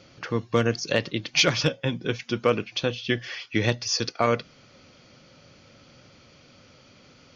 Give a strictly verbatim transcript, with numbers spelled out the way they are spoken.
throw bullets at each other, and if the bullet touched you, you had to sit out